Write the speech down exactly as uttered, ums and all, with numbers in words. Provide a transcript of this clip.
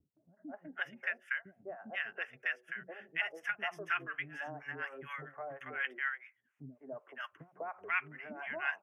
I think that's fair. Yeah, yeah, I think that's fair. And it's, t- it's tougher because it's not your proprietary, you know, property. You're not